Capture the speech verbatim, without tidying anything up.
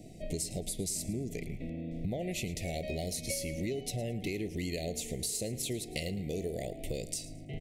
This helps with smoothing. Monitoring tab allows you to see real-time data readouts from sensors and motor output.